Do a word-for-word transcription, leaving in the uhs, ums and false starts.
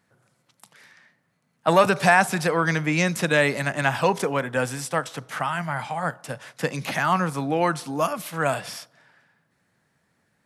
I love the passage that we're going to be in today, and, and I hope that what it does is it starts to prime our heart to, to encounter the Lord's love for us.